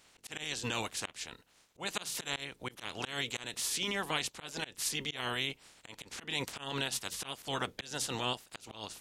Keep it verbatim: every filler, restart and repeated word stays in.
Today is no exception. With us today, we've got Larry Gennett, Senior Vice President at C B R E and contributing columnist at South Florida Business and Wealth, as well as